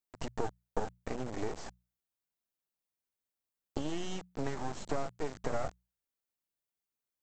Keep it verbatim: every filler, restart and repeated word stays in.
tipo en inglés. Y me gusta el track